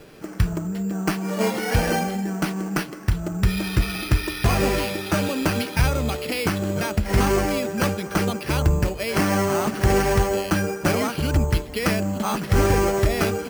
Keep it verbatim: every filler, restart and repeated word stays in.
I'm good at my head.